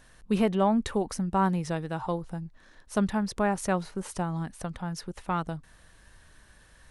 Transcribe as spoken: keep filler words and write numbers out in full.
We had long talks in Barney's over the whole thing, sometimes by ourselves with Starlight, sometimes with Father.